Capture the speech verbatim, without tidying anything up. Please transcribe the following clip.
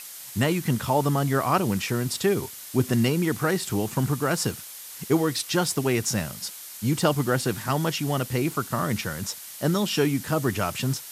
Now you can call them on your auto insurance too with the Name Your Price tool from Progressive. It works just the way it sounds. You tell Progressive how much you want to pay for car insurance, and they'll show you coverage options